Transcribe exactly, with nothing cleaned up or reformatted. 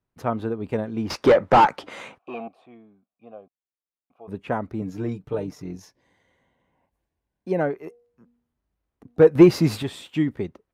time so that we can at least get back into, you know, for the Champions League places. You know, it, but this is just stupid.